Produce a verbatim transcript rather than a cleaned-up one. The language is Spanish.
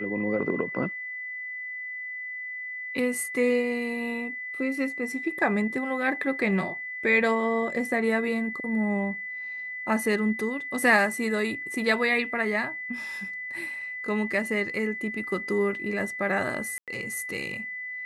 ¿Algún lugar de Europa? Este, pues específicamente un lugar creo que no, pero estaría bien como hacer un tour. O sea, si doy, si ya voy a ir para allá, como que hacer el típico tour y las paradas, este.